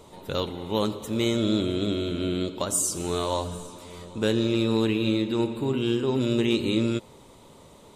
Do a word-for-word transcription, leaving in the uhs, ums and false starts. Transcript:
فرت من قسورة بل يريد كل امرئ